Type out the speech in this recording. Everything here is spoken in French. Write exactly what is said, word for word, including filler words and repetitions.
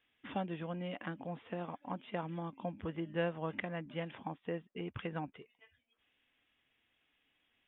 Fin de journée, un concert entièrement composé d'œuvres canadiennes, françaises est présenté.